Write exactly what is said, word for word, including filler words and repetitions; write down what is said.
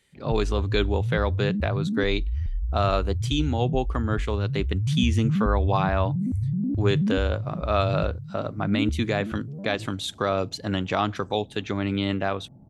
always love a good Will Ferrell bit. That was great. Uh, the T-Mobile commercial that they've been teasing for a while with the uh, uh, my main two guy from guys from Scrubs, and then John Travolta joining in. That was